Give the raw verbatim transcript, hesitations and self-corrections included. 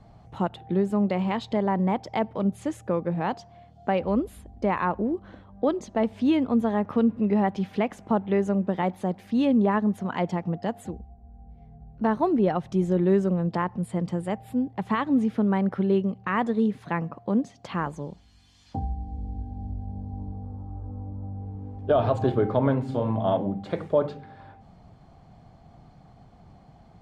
P O D-Lösung der Hersteller NetApp und Cisco gehört, bei uns, der A U, und bei vielen unserer Kunden gehört die FlexPod-Lösung bereits seit vielen Jahren zum Alltag mit dazu. Warum wir auf diese Lösung im Datencenter setzen, erfahren Sie von meinen Kollegen Adri, Frank und Taso. Ja, herzlich willkommen zum A U TechPod.